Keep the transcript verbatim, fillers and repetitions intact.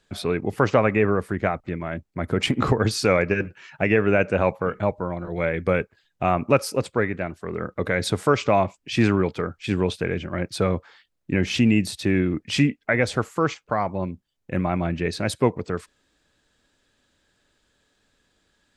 Absolutely. Well, first off, I gave her a free copy of my my coaching course, so I did. I gave her that to help her help her on her way. But um, let's let's break it down further. Okay, so first off, she's a realtor. She's a real estate agent, right? So, you know, she needs to. She, I guess, her first problem in my mind, Jason. I spoke with her